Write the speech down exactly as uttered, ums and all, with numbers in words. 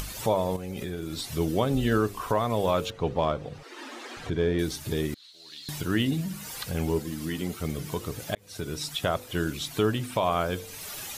Following is the one-year chronological Bible. Today is day forty-three, and we'll be reading from the book of Exodus, chapters thirty-five